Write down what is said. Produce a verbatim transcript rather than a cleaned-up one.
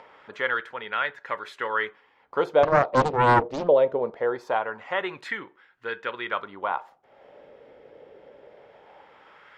The January twenty-ninth cover story, Chris Benoit, Eddie Guerrero, Dean Malenko, and Perry Saturn heading to the W W F.